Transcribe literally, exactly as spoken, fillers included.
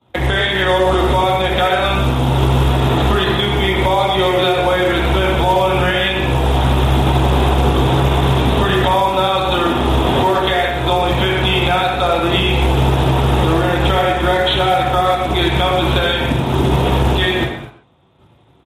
You're over to Fogneck Island. Pretty soupy and foggy over that way, but it's been blowing rain. It's pretty calm now, so the forecast is only fifteen knots out of the east. So we're going to try a direct shot across and get a compass heading.